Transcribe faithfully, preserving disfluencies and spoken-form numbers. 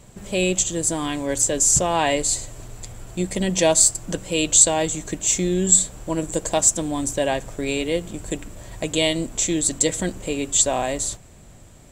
page design where it says size, you can adjust the page size. You could choose one of the custom ones that I've created. You could again choose a different page size.